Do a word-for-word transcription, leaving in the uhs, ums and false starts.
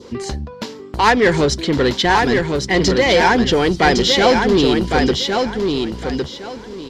I'm your host, Kimberly Chapman. I'm your host, and today I'm joined by Michelle Green from the Michelle Green from the